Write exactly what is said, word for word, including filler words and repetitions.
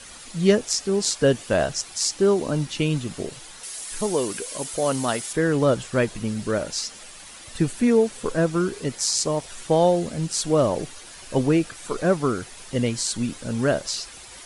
yet still steadfast, still unchangeable, pillowed upon my fair love's ripening breast, to feel forever its soft fall and swell, awake forever in a sweet unrest,